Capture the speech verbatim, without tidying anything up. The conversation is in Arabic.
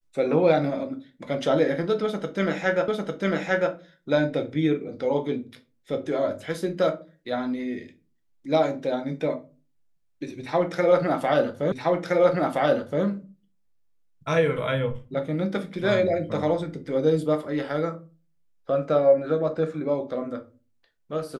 فاللي هو يعني ما كانش عليه، لكن دلوقتي مثلًا أنت بتعمل حاجة مثلًا أنت بتعمل حاجة، لأ أنت كبير، أنت راجل، فبتبقى تحس أنت يعني، لأ أنت يعني أنت بت بتحاول تخلّي بالك من أفعالك فاهم، بتحاول تخلّي بالك من أفعالك فاهم، ايوه ايوه، لكن أنت في ابتدائي لأ فاهمك أنت فاهم. خلاص أنت بتبقى دايس بقى في أي حاجة، فأنت بالنسبة لك بقى الطفل بقى والكلام ده، بس.